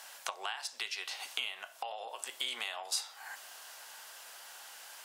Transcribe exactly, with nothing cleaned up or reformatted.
the last digit in all of the emails